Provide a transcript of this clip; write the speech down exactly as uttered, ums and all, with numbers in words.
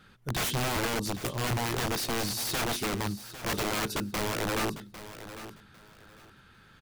Additional awards of the Army Overseas Servicewomen are directed by Award.